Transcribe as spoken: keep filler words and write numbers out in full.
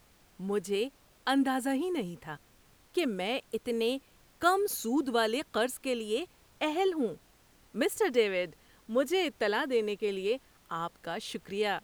مجھے اندازہ ہی نہیں تھا کہ میں اتنے کم سود والے قرض کے لیے اہل ہوں! مسٹر ڈیوڈ، مجھے اطلاع دینے کے لیے آپ کا شکریہ۔